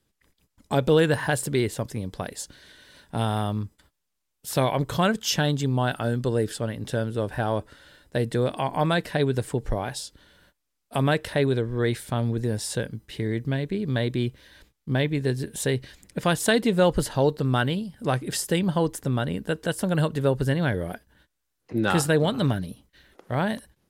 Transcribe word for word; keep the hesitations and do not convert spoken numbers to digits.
I believe there has to be something in place. Um, so I'm kind of changing my own beliefs on it in terms of how they do it. I'm okay with the full price. I'm okay with a refund within a certain period, maybe. Maybe, maybe there's, see, if I say developers hold the money, like if Steam holds the money, that, that's not going to help developers anyway, right? No. Because they want the money, right?